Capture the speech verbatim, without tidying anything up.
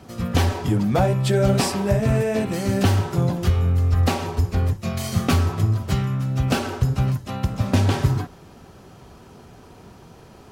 You might just let it go.